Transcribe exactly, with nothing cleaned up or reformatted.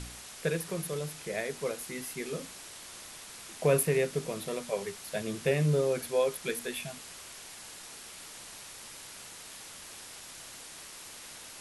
tres consolas que hay, por así decirlo, ¿cuál sería tu consola favorita? O sea, Nintendo, Xbox, PlayStation.